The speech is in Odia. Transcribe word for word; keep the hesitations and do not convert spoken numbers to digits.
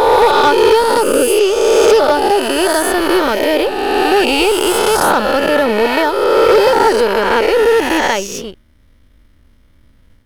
ଅନ୍ତତଃ ଦୁଇ ଦଶନ୍ଧି ମଧ୍ୟରେ ରିଏଲ ଇଷ୍ଟେଟ ସମ୍ପତ୍ତିର ମୂଲ୍ୟ ଉଲ୍ଲେଖଯୋଗ୍ୟ ଭାବେ ବୃଦ୍ଧି ପାଇଛି।